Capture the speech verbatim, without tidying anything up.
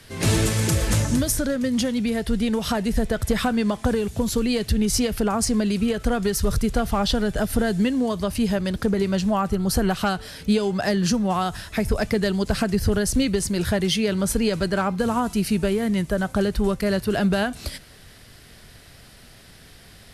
مصر من جانبها تدين حادثة اقتحام مقر القنصلية التونسية في العاصمة الليبية طرابلس واختطاف عشرة أفراد من موظفيها من قبل مجموعة مسلحة يوم الجمعة، حيث أكد المتحدث الرسمي باسم الخارجية المصرية بدر عبد العاطي في بيان تنقلته وكالة الأنباء